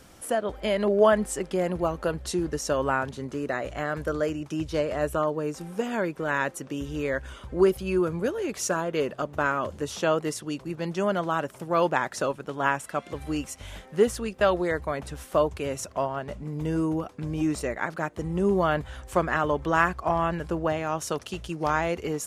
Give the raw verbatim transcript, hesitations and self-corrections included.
Settle in once again. Welcome to the Soul Lounge. Indeed, I am the Lady D J, as always. Very glad to be here with you and really excited about the show this week. We've been doing a lot of throwbacks over the last couple of weeks. This week, though, we are going to focus on new music. I've got the new one from Aloe Blacc on the way. Also, Keke Wyatt is